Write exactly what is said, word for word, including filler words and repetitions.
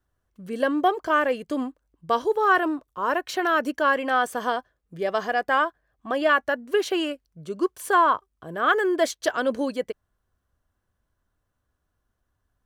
विलम्बं कारयितुं बहुवारं आरक्षणाधिकारिणा सह व्यवहरता मया तद्विषये जुगुप्सा अनानन्दश्च अनुभूयते।